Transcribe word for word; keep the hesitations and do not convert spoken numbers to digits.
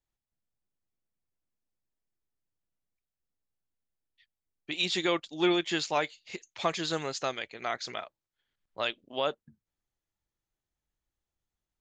But Ichigo literally just like hit, punches him in the stomach and knocks him out. Like what?